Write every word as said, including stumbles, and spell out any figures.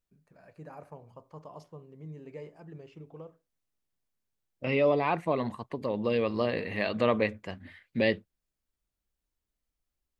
تبقى اكيد عارفه ومخططه اصلا لمين اللي جاي قبل ما يشيلوا كولر. هي ولا عارفة ولا مخططة، والله والله هي ضربت بقت